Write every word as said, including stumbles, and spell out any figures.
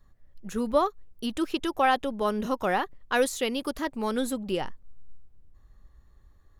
ধ্ৰুৱ, ইটো সিটো কৰাটো বন্ধ কৰা আৰু শ্ৰেণীকোঠাত মনোযোগ দিয়া!